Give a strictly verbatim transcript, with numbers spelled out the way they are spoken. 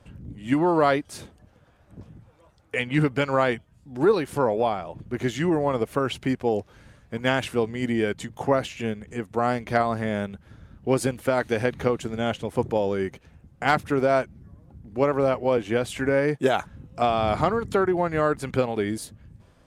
You were right, and you have been right really for a while, because you were one of the first people in Nashville media to question if Brian Callahan was in fact the head coach of the National Football League. After that, whatever that was yesterday, yeah, uh, one hundred thirty-one yards and penalties,